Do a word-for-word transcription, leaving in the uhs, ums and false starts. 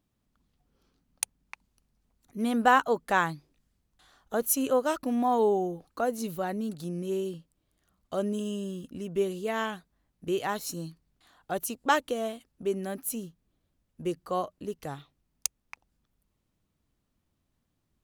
Memba okan oti okakumo Côte d'Ivoire ni Guinée oni Liberia be afien oti kpake be noti be kɔ lika.